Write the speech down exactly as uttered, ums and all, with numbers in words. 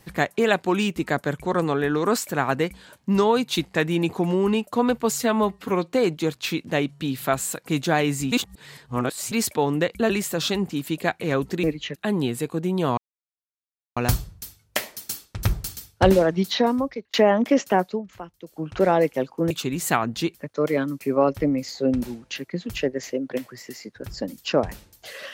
e la politica percorrono le loro strade, noi cittadini comuni come possiamo proteggerci dai P F A S che già esistono? Si risponde la lista scientifica e autrice Agnese Codignola. Allora, diciamo che c'è anche stato un fatto culturale che alcuni di saggi educatori hanno più volte messo in luce, che succede sempre in queste situazioni, cioè